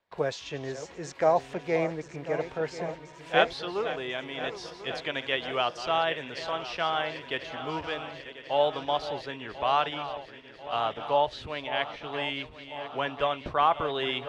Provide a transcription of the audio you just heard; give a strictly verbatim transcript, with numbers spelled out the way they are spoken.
Question is, is golf a game that can get a person fit? Absolutely. I mean, it's it's going to get you outside in the sunshine, get you moving, all the muscles in your body. Uh, the golf swing actually, when done properly,